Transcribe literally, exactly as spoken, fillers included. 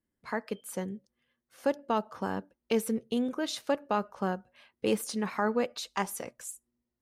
Parkinson Football Club is an English football club based in Harwich, Essex.